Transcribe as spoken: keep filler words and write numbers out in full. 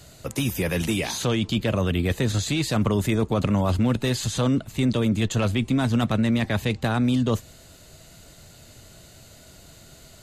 Noticia del día. Soy Quique Rodríguez. Eso sí, se han producido cuatro nuevas muertes. Son ciento veintiocho las víctimas de una pandemia que afecta a mil doce.